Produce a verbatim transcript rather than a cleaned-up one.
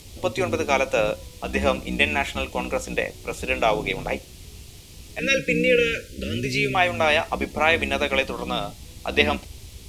മുപ്പത്തിയൊൻപത് കാലത്ത് അദ്ദേഹം ഇന്ത്യൻ നാഷണൽ കോൺഗ്രസിൻ്റെ പ്രസിഡന്റ് ആവുകയുണ്ടായി. എന്നാൽ പിന്നീട് ഗാന്ധിജിയുമായുണ്ടായ അഭിപ്രായ ഭിന്നതകളെ തുടർന്ന് അദ്ദേഹം